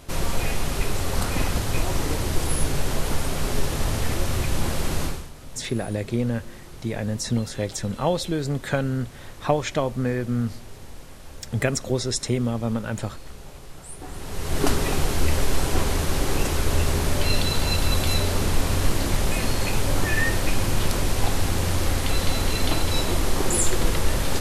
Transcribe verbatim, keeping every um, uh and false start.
Viele Allergene, die eine Entzündungsreaktion auslösen können. Hausstaubmilben, ein ganz großes Thema, weil man einfach